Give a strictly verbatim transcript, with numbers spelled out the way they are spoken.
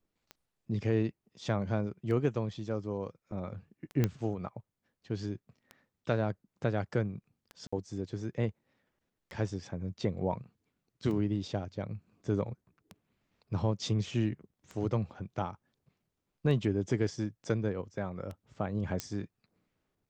你可以想想看，有一个东西叫做呃孕妇脑，就是大家大家更熟知的，就是哎、欸、开始产生健忘、注意力下降这种，然后情绪浮动很大。那你觉得这个是真的有这样的反应，还是